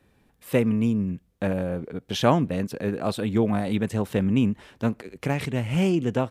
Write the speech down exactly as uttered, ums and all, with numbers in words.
feminien uh, persoon bent, uh, als een jongen en je bent heel feminien, dan k- krijg je de hele dag